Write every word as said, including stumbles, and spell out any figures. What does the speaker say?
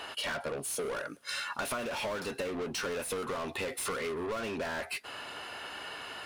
capital for him. I find it hard that they would trade a third round pick for a running back